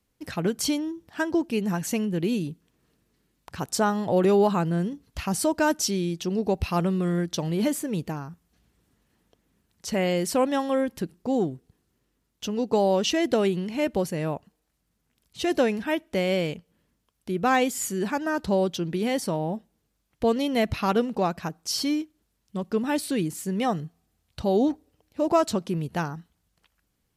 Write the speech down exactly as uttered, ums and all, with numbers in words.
가르친 한국인 학생들이 가장 어려워하는 다섯 가지 중국어 발음을 정리했습니다. 제 설명을 듣고 중국어 쉐도잉 해보세요. 쉐도잉 할 때 디바이스 하나 더 준비해서 본인의 발음과 같이 녹음할 수 있으면 더욱 효과적입니다.